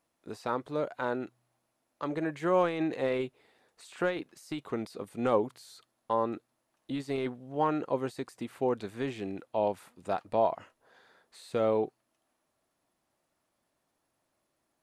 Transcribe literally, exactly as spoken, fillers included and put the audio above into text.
the sampler, and I'm going to draw in a straight sequence of notes on using a one over sixty-four division of that bar. So